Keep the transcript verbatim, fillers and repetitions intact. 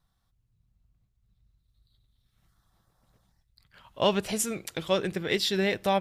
اه، بتحس ان خلاص انت مبقتش لايق طعم